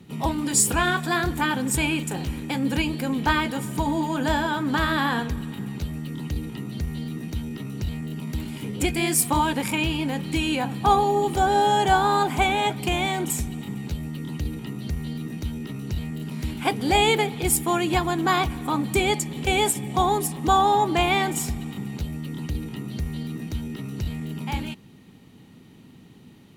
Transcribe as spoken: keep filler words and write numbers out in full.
Om de straatlantaarn zitten en drinken bij de volle maan. Dit is voor degene die je overal herkent. Het leven is voor jou en mij, want dit is ons moment.